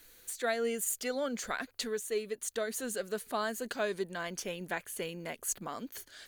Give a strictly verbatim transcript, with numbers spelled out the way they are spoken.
Australia is still on track to receive its doses of the Pfizer COVID nineteen vaccine next month.